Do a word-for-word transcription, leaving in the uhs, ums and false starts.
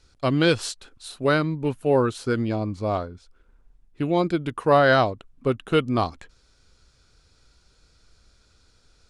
A mist swam before Semyon's eyes. He wanted to cry out, but could not.